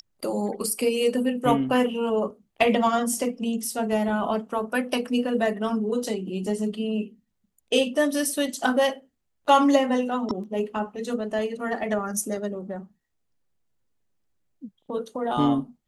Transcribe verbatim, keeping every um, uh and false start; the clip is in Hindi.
तो उसके लिए तो फिर हम्म। प्रॉपर एडवांस टेक्निक्स वगैरह और प्रॉपर टेक्निकल बैकग्राउंड वो चाहिए, जैसे कि एकदम से स्विच अगर कम लेवल का हो, लाइक आपने जो बताया ये थोड़ा एडवांस लेवल हो गया, वो थोड़ा हम्म।